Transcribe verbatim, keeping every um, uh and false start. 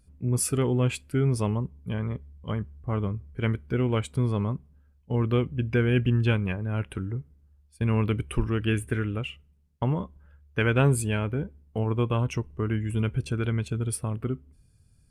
Mısır'a ulaştığın zaman yani ay pardon piramitlere ulaştığın zaman orada bir deveye bineceksin yani her türlü. Seni orada bir turla gezdirirler. Ama deveden ziyade orada daha çok böyle yüzüne peçelere meçelere sardırıp